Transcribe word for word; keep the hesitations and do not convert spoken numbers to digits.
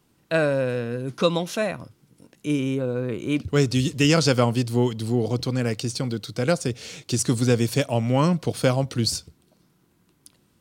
euh, comment faire ? Et, euh, et... Ouais, d'ailleurs, j'avais envie de vous, de vous retourner la question de tout à l'heure, c'est qu'est-ce que vous avez fait en moins pour faire en plus ?